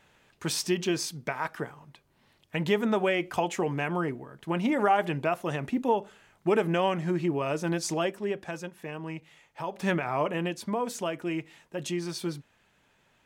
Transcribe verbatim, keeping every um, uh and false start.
prestigious background. And given the way cultural memory worked, when he arrived in Bethlehem, people would have known who he was, and it's likely a peasant family helped him out, and it's most likely that Jesus was